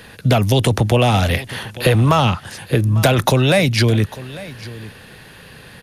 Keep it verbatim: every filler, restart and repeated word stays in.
dal voto popolare, eh, ma eh, dal collegio elettorale